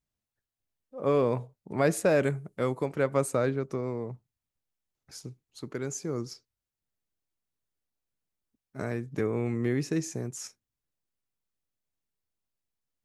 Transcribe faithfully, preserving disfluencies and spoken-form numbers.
Oh, mas sério, eu comprei a passagem, eu tô su- super ansioso. Aí deu mil e seiscentos.